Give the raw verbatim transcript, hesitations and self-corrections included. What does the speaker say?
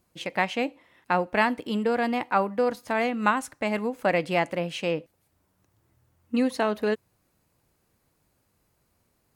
શકાશે. આ ઉપરાંત ઇન્ડોર અને આઉટડોર સ્થળે માસ્ક પહેરવું ફરજિયાત રહેશે. New south Wales